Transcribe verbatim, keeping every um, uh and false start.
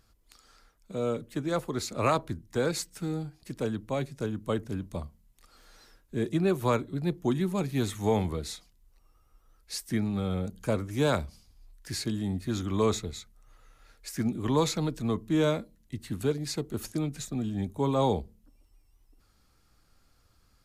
ε, και διάφορες rapid test κτλ. κτλ, κτλ. Ε, είναι, βα, είναι πολύ βαριές βόμβες στην ε, καρδιά της ελληνικής γλώσσας, στην γλώσσα με την οποία η κυβέρνηση απευθύνεται στον ελληνικό λαό.